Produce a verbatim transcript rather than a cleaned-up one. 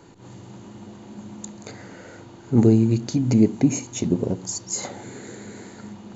боевики две тысячи двадцать